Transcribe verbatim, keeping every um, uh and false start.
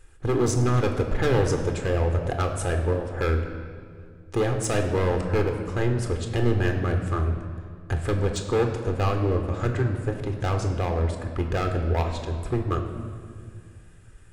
But it was not of the perils of the trail that the outside world heard. The outside world heard of claims which any man might find, and from which gold to the value of a hundred and fifty thousand dollars could be dug and washed in three months.